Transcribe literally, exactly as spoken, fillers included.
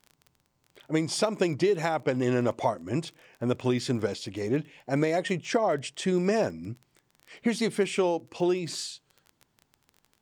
I mean, something did happen in an apartment, and the police investigated, and they actually charged two men. Here's the official police